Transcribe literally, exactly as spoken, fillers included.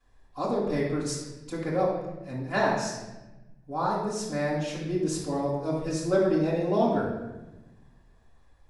Other papers took it up and asked why this man should be despoiled of his liberty any longer.